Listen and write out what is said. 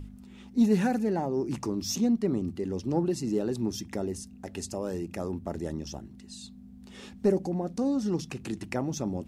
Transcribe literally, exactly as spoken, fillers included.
y dejar de lado y conscientemente los nobles ideales musicales a que estaba dedicado un par de años antes. Pero como a todos los que criticamos a Mozart,